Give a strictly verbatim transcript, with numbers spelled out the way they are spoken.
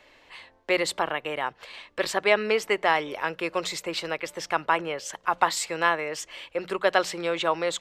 Pere Esparreguera. Per saber amb més detall en què consisteixen aquestes campanyes apassionades, hem trucat al senyor Jaume